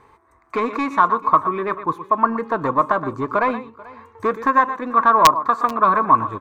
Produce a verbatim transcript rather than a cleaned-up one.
कई कई साधु खटुली रे पुष्पमंडित देवता विजे कराई तीर्थयात्री अर्थ संग्रह में मनोयोग